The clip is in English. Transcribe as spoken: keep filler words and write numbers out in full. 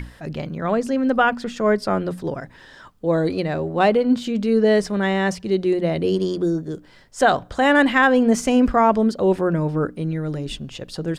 Again, you're always leaving the boxer shorts on the floor. Or, you know, why didn't you do this when I asked you to do that? eighty. So plan on having the same problems over and over in your relationship. So there's